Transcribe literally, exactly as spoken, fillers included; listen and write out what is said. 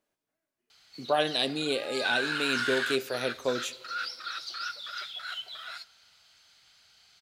brought in Ime, Ime Udoka for head coach.